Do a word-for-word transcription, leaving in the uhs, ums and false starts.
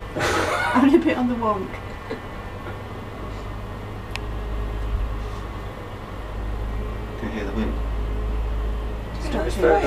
Only a bit on the wonk. Can you hear the wind? Stop it.